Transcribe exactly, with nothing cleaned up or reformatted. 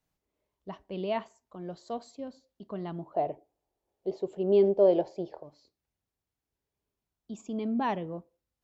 las peleas con los socios y con la mujer, el sufrimiento de los hijos. Y sin embargo,